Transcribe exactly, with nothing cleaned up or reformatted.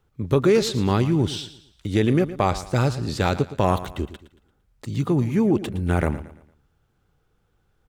بہٕ گٔیس مایوس ییٚلہ مےٚ پاستاہس زیادٕ پاکھ دیت تہٕ یہ گوٚو یوٗت نرم۔